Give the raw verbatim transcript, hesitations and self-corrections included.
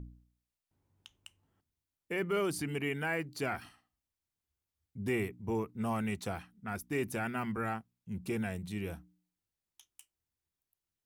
Ebe osimiri Niger dị bụ n'Ọnịcha na steeti Anambra nke Nigeria.